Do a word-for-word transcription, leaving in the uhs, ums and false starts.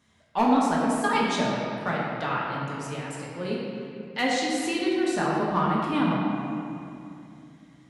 Almost like a sideshow, cried Dot enthusiastically, as she seated herself upon a camel.